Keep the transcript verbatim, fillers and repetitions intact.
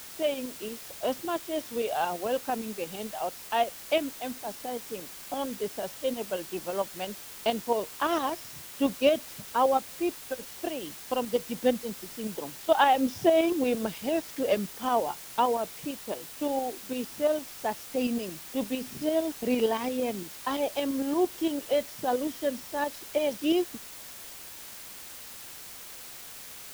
saying is, as much as we are welcoming the handouts, I am emphasizing on the sustainable development, and for us to get our people free from the dependency syndrome. So I am saying we have to empower our people to be self-sustaining, to be self-reliant. I am looking at solutions such as give